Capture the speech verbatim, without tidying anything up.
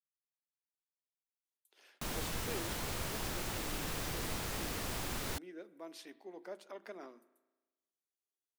Després, aquests de mida van ser col·locats al canal.